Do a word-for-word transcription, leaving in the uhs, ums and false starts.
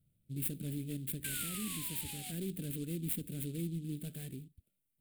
vicepresident, secretari, vicesecretari, tresorer, vicetresorer i bibliotecari.